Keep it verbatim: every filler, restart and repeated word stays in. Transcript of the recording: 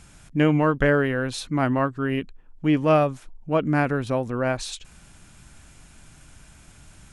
No more barriers, my Marguerite. We love, what matters all the rest?